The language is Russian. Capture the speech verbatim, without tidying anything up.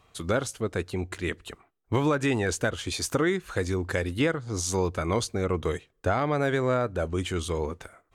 государства таким крепким. Во владение старшей сестры входил карьер с золотоносной рудой. Там она вела добычу золота.